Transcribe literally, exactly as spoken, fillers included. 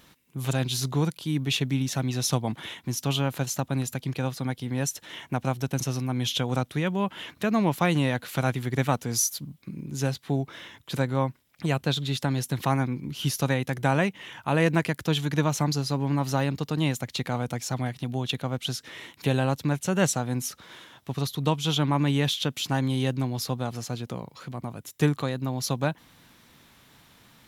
wręcz z górki by się bili sami ze sobą. Więc to, że Verstappen jest takim kierowcą, jakim jest, naprawdę ten sezon nam jeszcze uratuje, bo wiadomo, fajnie jak Ferrari wygrywa, to jest zespół, którego ja też gdzieś tam jestem fanem, historia i tak dalej, ale jednak jak ktoś wygrywa sam ze sobą nawzajem, to to nie jest tak ciekawe, tak samo jak nie było ciekawe przez wiele lat Mercedesa, więc po prostu dobrze, że mamy jeszcze przynajmniej jedną osobę, a w zasadzie to chyba nawet tylko jedną osobę,